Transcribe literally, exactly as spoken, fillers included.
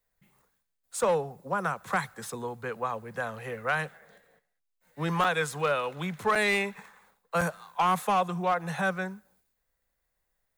So why not practice a little bit while we're down here, right? We might as well. We pray, uh, our Father who art in heaven,